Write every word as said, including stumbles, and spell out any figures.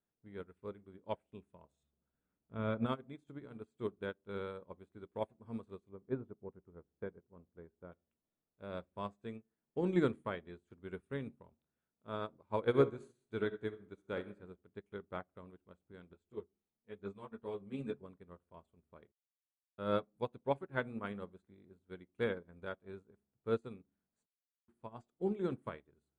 we are referring to the optional fast. Uh, now, it needs to be understood that uh, obviously the Prophet Muhammad is reported to have said at one place that uh, fasting only on Fridays should be refrained from. Uh, however, this directive, this guidance has a particular background which must be understood. It does not at all mean that one cannot fast on Friday. Uh, what the Prophet had in mind obviously is very clear, and that is if the person fast only on Fridays,